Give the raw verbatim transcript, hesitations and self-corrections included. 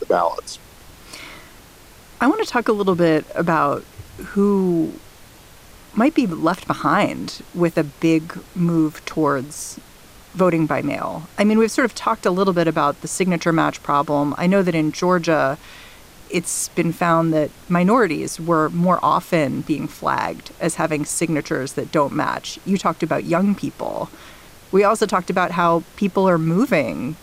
the ballots. I want to talk a little bit about who might be left behind with a big move towards voting by mail. I mean, we've sort of talked a little bit about the signature match problem. I know that in Georgia, it's been found that minorities were more often being flagged as having signatures that don't match. You talked about young people. We also talked about how people are moving